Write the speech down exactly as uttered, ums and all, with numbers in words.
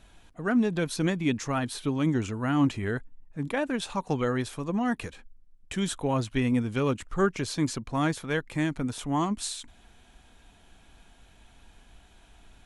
A remnant of some Indian tribes still lingers around here and gathers huckleberries for the market. Two squaws being in the village purchasing supplies for their camp in the swamps.